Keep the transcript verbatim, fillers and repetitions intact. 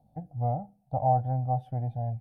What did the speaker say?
Well, the ordering of Swedish and